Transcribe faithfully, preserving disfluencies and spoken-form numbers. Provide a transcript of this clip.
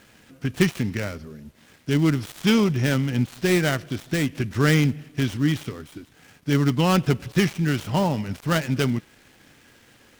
petition gathering. They would have sued him in state after state to drain his resources. They would have gone to petitioners' home and threatened them with